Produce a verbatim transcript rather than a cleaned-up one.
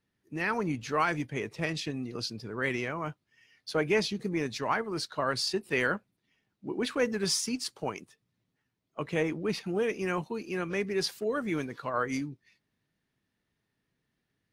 now when you drive, you pay attention, you listen to the radio. So I guess you can be in a driverless car, sit there. Which way do the seats point? Okay, which, you know, who, you know, maybe there's four of you in the car. Are you